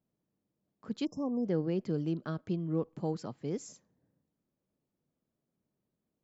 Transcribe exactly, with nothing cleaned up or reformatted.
Could you tell me the way to Lim Ah Pin Road Post Office?